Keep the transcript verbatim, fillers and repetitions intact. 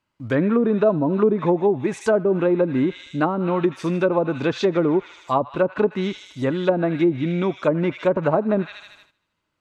ಬೆಂಗಳೂರಿಂದ ಮಂಗಳೂರಿಗೆ ಹೋಗೋ ವಿಸ್ಟಾಡೋಮ್ ರೈಲಲ್ಲಿ ನಾನು ನೋಡಿದ ಸುಂದರವಾದ ದೃಶ್ಯಗಳು, ಆ ಪ್ರಕೃತಿ ಎಲ್ಲ ನನಗೆ ಇನ್ನೂ ಕಣ್ಣಿಗೆ ಕಟ್ಟದ ಹಾಗೆ ನೆನ್ಪು